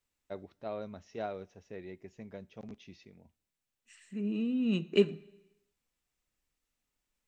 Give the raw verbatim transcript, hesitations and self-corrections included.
ha gustado demasiado esa serie, que se enganchó muchísimo. Sí, eh,